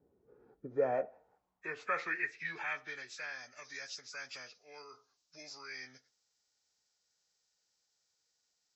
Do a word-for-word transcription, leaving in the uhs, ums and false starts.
that, especially if you have been a fan of the X-Men franchise or Wolverine,